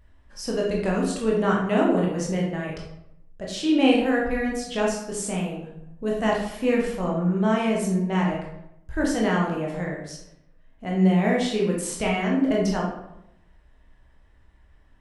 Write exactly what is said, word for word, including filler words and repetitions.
so that the ghost would not know when it was midnight. But she made her appearance just the same, with that fearful, miasmatic personality of hers. And there she would stand until